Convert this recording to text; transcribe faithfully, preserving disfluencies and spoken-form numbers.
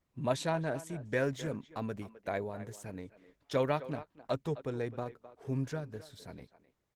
ꯃꯁꯥꯟꯅ ꯑꯁꯤ ꯕꯦꯜꯖꯤꯌꯝ ꯑꯃꯗꯤ ꯇꯥꯏꯋꯥꯟꯗ ꯁꯥꯟꯅꯩ, ꯆꯥꯎꯔꯥꯛꯅ ꯑꯇꯣꯞꯄ ꯂꯩꯕꯥꯛ ꯍꯨꯝꯗ꯭ꯔꯥꯗꯁꯨ ꯁꯥꯟꯅꯩ꯫